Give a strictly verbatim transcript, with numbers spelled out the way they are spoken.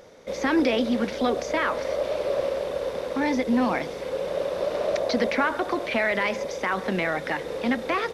Someday he would float south. Or is it north? To the tropical paradise of South America in a bath.